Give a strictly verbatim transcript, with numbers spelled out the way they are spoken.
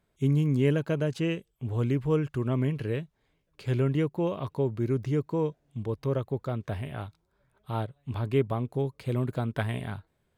ᱤᱧᱤᱧ ᱧᱮᱞ ᱟᱠᱟᱫᱟ ᱡᱮ ᱵᱷᱚᱞᱤᱵᱚᱞ ᱴᱩᱨᱱᱟᱢᱮᱱᱴ ᱨᱮ ᱠᱷᱮᱞᱳᱰᱤᱭᱟᱹ ᱠᱚ ᱟᱠᱚ ᱵᱤᱨᱩᱫᱷᱤᱭᱟᱹ ᱠᱚ ᱵᱚᱛᱚᱨ ᱟᱠᱚ ᱠᱟᱱ ᱛᱟᱦᱮᱸᱜᱼᱟ ᱟᱨ ᱵᱷᱟᱜᱮ ᱵᱟᱝ ᱠᱚ ᱠᱷᱮᱞᱳᱰ ᱠᱟᱱ ᱛᱟᱦᱮᱸᱜᱼᱟ ᱾